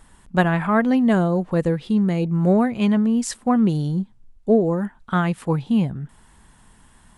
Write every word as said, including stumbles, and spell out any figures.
but I hardly know whether he made more enemies for me or I for him.